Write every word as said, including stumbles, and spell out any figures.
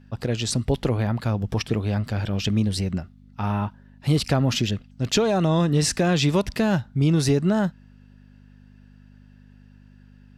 Akrát, že som po troch jamkách alebo po štyroch jamkách hral, že mínus jedna. A hneď kamoši, že no čo Jano, dneska životka? Mínus jedna?